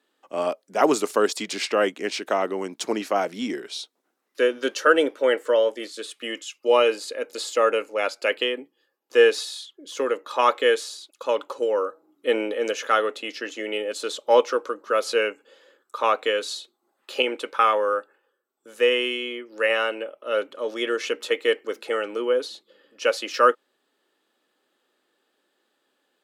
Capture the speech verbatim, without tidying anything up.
Uh, that was the first teacher strike in Chicago in twenty-five years. The the turning point for all of these disputes was at the start of last decade. This sort of caucus called CORE in, in the Chicago Teachers Union. It's this ultra-progressive caucus, came to power. They ran a, a leadership ticket with Karen Lewis, Jesse Sharp.